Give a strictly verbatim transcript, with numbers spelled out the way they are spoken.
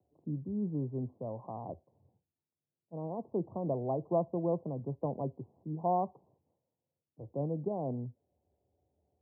He B's isn't so hot. And I actually kind of like Russell Wilson. I just don't like the Seahawks. But then again,